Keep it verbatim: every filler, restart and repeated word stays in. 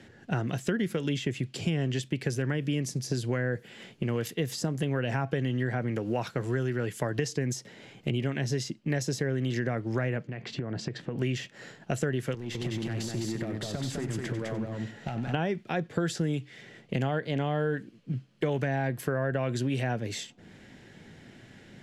um, a thirty foot leash if you can, just because there might be instances where, you know, if, if something were to happen and you're having to walk a really, really far distance and you don't necess- necessarily need your dog right up next to you on a six foot leash, a thirty foot leash can be nice to give your dog some freedom to roam. Um, and I, I personally, in our, in our go bag for our dogs, we have a